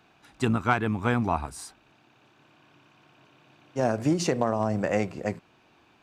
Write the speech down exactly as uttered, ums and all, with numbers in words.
Dina gairim gain lahas. Yeah, vi sé mar aim ag ag